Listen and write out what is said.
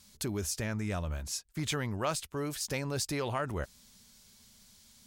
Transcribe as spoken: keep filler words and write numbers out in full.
to withstand the elements. Featuring rust-proof stainless steel hardware.